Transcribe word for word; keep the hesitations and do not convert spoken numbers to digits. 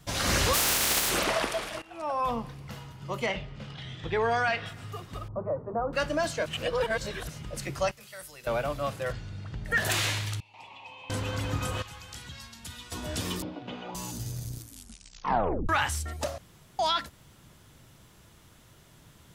Oh. Okay. Okay, we're all right. Okay, so now we got the mousetrap. Let's collect them carefully, though. I don't know if they're... Rust!